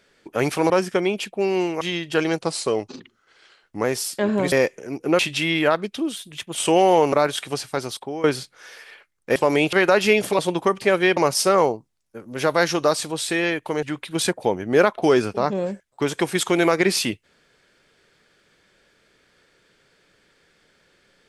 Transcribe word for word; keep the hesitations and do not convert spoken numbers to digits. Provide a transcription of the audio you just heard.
A inflamação basicamente com de, de alimentação. Mas por isso Aham. é não de hábitos, de tipo sono, horários que você faz as coisas. É, principalmente, na verdade, a inflamação do corpo tem a ver com a inflamação, eh, já vai ajudar se você comer o que você come. Primeira coisa, tá? Uhum. Coisa que eu fiz quando eu emagreci.